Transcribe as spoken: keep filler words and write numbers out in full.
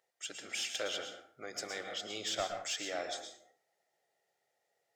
przy tym szczerze, no i co najważniejsza, przyjaźń.